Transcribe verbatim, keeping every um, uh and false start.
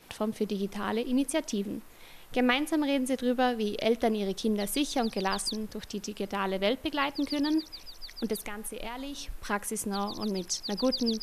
Plattform für digitale Initiativen. Gemeinsam reden sie darüber, wie Eltern ihre Kinder sicher und gelassen durch die digitale Welt begleiten können und das Ganze ehrlich, praxisnah und mit einer guten